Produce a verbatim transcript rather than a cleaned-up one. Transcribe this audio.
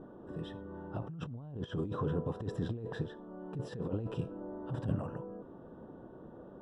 θέση. Απλώς μου άρεσε ο ήχος από αυτές τις λέξεις και τις έβαλα εκεί. Αυτό είναι όλο.